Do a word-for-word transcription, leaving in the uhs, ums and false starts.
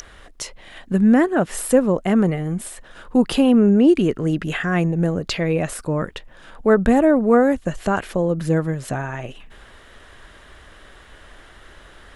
The men of civil eminence, who came immediately behind the military escort, were better worth a thoughtful observer's eye.